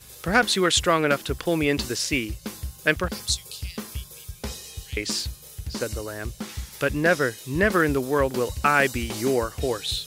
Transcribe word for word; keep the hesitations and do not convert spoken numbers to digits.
Perhaps you are strong enough to pull me into the sea, and perhaps you can beat me in a race, said the lamb. But never, never in the world will I be your horse.